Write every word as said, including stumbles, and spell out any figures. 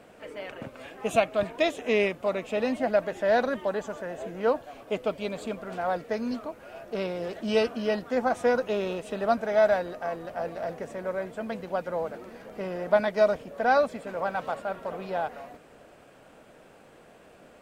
P C R. Exacto, el test eh, por excelencia es la P C R, por eso se decidió, esto tiene siempre un aval técnico, eh, y, el, y el test va a ser, eh, se le va a entregar al, al, al, al que se lo realizó en veinticuatro horas. Eh, van a quedar registrados y se los van a pasar por vía